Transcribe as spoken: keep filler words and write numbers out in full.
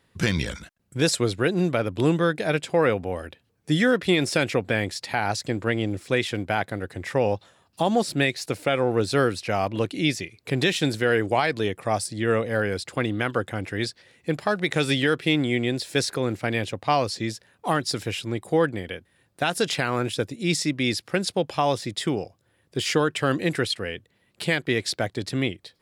Opinion. This was written by the Bloomberg editorial board. The European Central Bank's task in bringing inflation back under control almost makes the Federal Reserve's job look easy. Conditions vary widely across the euro area's twenty member countries, in part because the European Union's fiscal and financial policies aren't sufficiently coordinated. That's a challenge that the E C B's principal policy tool, the short-term interest rate, can't be expected to meet.